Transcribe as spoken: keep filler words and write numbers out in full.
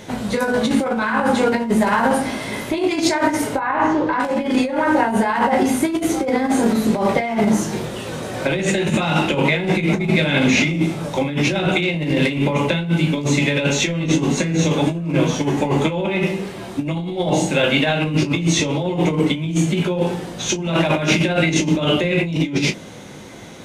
de, de formá-las, de organizá-las, tem deixado espaço à rebelião atrasada e sem esperança dos subalternos? Resta il fatto che anche qui Gramsci, come già avviene nelle importanti considerazioni sul senso comune o sul folklore, non mostra di dare un giudizio molto ottimistico sulla capacità dei subalterni di uscire